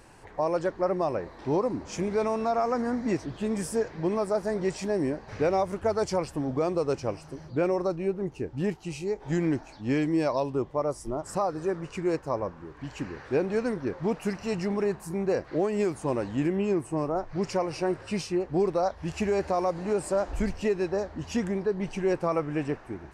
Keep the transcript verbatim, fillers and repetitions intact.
Alacaklarımı alayım. Doğru mu? Şimdi ben onları alamıyorum bir. İkincisi bununla zaten geçinemiyor. Ben Afrika'da çalıştım, Uganda'da çalıştım. Ben orada diyordum ki bir kişi günlük yevmiye aldığı parasına sadece bir kilo et alabiliyor. Bir kilo. Ben diyordum ki bu Türkiye Cumhuriyeti'nde on yıl sonra, yirmi yıl sonra bu çalışan kişi burada bir kilo et alabiliyorsa Türkiye'de de iki günde bir kilo et alabilecek diyordum.